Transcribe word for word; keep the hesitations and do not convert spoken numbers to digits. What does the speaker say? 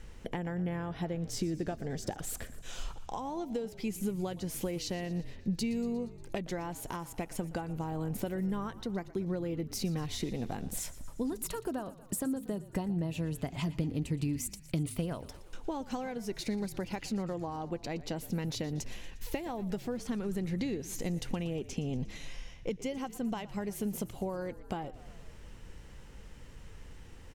and are now heading to the governor's desk. All of those pieces of legislation do address aspects of gun violence that are not directly related to mass shooting events. Well, let's talk about some of the gun measures that have been introduced and failed. Well, Colorado's Extreme Risk Protection Order law, which I just mentioned, failed the first time it was introduced in twenty eighteen. It did have some bipartisan support, but